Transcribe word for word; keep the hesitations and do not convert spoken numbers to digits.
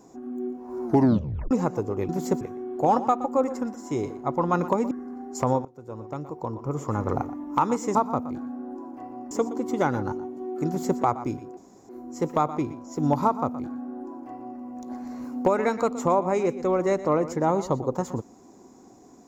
ହାତ ଯୋଡ଼ିଲେ ସେ କ'ଣ ପାପ କରିଛନ୍ତି ସିଏ ଆପଣମାନେ କହିଲେ। ସମବେତ ଜନତାଙ୍କ କଣ୍ଠରୁ ଶୁଣାଗଲା, ଆମେ ସେ ପାପୀ, ସବୁ କିଛି ଜାଣେନା, କିନ୍ତୁ ସେ ପାପୀ, ସେ ପାପୀ, ସେ ମହାପାପୀ। ପରିଡ଼ାଙ୍କ ଛଅ ଭାଇ ଏତେବେଳେ ଯାଏ ତଳେ ଛିଡ଼ା ହୋଇ ସବୁ କଥା ଶୁଣୁ।